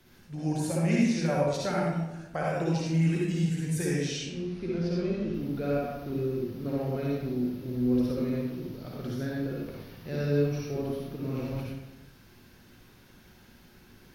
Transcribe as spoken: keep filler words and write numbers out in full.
do Orçamento Geral do Estado para dois mil e vinte e seis. O financiamento do G A P, normalmente o, o orçamento apresenta, é um esforço que nós vamos